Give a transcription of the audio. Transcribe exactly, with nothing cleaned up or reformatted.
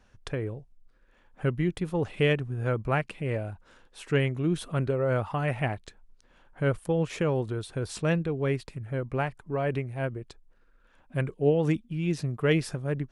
tail. Her beautiful head with her black hair straying loose under her high hat, her full shoulders, her slender waist in her black riding habit, and all the ease and grace of her